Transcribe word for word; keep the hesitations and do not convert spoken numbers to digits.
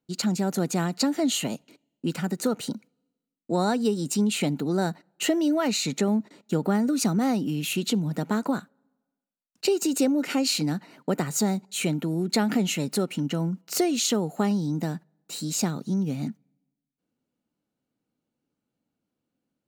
畅销作家张恨水与他的作品。我也已经选读了《春明外史》中有关陆小曼与徐志摩的八卦。这期节目开始呢，我打算选读张恨水作品中最受欢迎的《啼笑姻缘》。